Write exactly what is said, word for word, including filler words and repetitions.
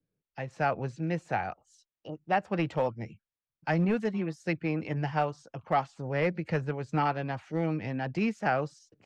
I thought was missiles. That's what he told me. I knew that he was sleeping in the house across the way because there was not enough room in Adi's house